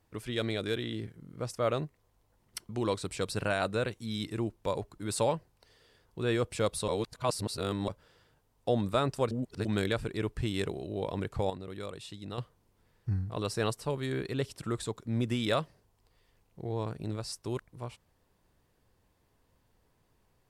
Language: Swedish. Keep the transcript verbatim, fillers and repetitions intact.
och fria medier i västvärlden. Bolagsuppköpsräder i Europa och U S A. Och det är ju uppköp som omvänt varit omöjliga för europeer och amerikaner att göra i Kina. Mm. Allra senast har vi ju Electrolux och Midea och Investor vars